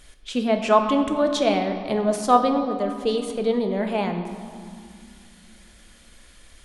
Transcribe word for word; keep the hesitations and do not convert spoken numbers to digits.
She had dropped into a chair and was sobbing with her face hidden in her hands.